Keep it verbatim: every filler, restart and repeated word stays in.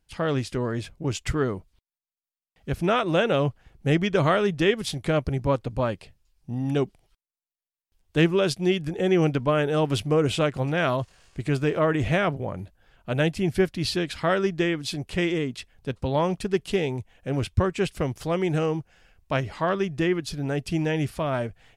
Harley stories was true. If not Leno, maybe the Harley-Davidson company bought the bike. Nope. They've less need than anyone to buy an Elvis motorcycle now because they already have one, a nineteen fifty-six Harley-Davidson K H that belonged to the King and was purchased from Fleming Home by Harley-Davidson in nineteen ninety-five